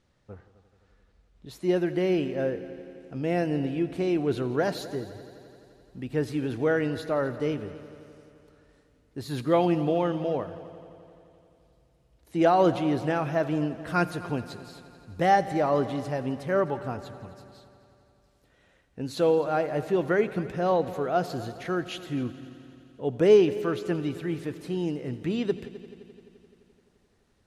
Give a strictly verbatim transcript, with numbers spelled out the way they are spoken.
Just the other day, uh, a man in the U K was arrested because he was wearing the Star of David. This is growing more and more. Theology is now having consequences. Bad theology is having terrible consequences. And so I, I feel very compelled for us as a church to obey First Timothy three fifteen and be the